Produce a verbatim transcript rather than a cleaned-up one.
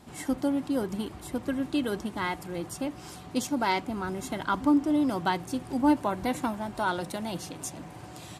সতেরোটি অধিক সতেরোটির অধিক আয়াত রয়েছে। এসব আয়াতে মানুষের আভ্যন্তরীণ ও বাহ্যিক উভয় পর্দা সংক্রান্ত আলোচনা এসেছে।